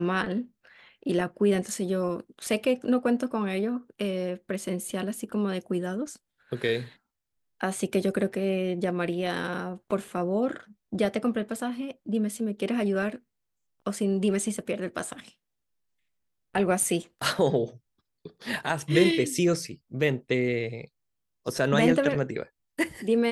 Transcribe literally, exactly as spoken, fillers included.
mal y la cuida. Entonces yo sé que no cuento con ellos eh, presencial, así como de cuidados. Ok. Así que yo creo que llamaría, por favor, ya te compré el pasaje, dime si me quieres ayudar o si, dime si se pierde el pasaje. Algo así. Oh, haz, vente, sí o sí. Vente. O sea, no hay Vente, a ver, alternativa. dime